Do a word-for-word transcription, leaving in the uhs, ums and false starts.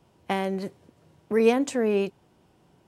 And reentry